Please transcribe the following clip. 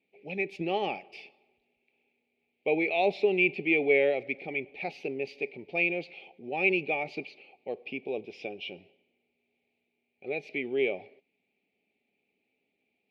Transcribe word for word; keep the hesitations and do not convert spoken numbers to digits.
when it's not. But we also need to be aware of becoming pessimistic complainers, whiny gossips, or people of dissension. And let's be real.